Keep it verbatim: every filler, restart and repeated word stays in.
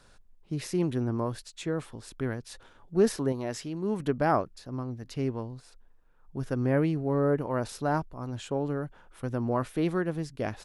He seemed in the most cheerful spirits, whistling as he moved about among the tables, with a merry word or a slap on the shoulder for the more favored of his guests.